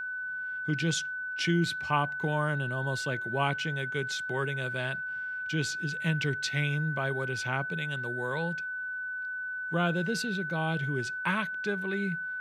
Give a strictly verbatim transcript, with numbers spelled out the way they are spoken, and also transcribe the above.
who just chews popcorn and almost like watching a good sporting event, just is entertained by what is happening in the world. Rather, this is a God who is actively